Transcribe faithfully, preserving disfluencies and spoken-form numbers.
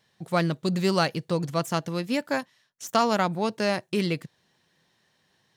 буквально подвела итог двадцатого века, стала работа электрика.